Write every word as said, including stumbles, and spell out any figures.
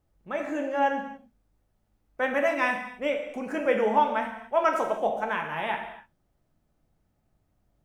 ไม่คืนเงินเป็นไปได้ไงนี่คุณขึ้นไปดูห้องไหมว่ามันสกปรกขนาดไหนอ่ะ